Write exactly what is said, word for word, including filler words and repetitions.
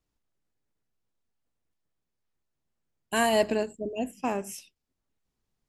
Ah, é para ser mais fácil.